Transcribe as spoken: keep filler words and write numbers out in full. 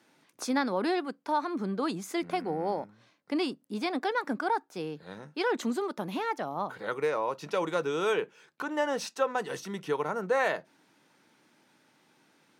지난 월요일부터 한 분도 있을 테고 음. 근데 이제는 끌 만큼 끌었지. 네? 일월 중순부터는 해야죠. 그래요 그래요. 진짜 우리가 늘 끝내는 시점만 열심히 기억을 하는데